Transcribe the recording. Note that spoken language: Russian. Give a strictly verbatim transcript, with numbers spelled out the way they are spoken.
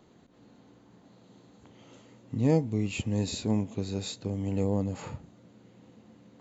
необычная сумка за сто миллионов